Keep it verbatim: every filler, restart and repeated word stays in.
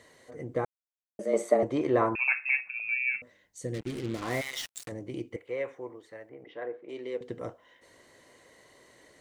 أنت زي الصناديق اللي عند صناديق المعاش وصناديق التكافل وصناديق مش عارف إيه اللي هي بتبقى